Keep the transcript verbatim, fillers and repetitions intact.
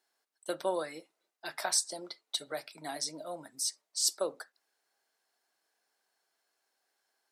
The boy, accustomed to recognizing omens, spoke.